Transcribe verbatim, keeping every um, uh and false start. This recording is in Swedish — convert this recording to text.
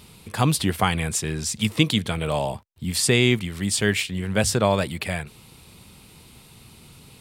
it comes to your finances, you think you've done it all. You've saved, you've researched, and you've invested all that you can.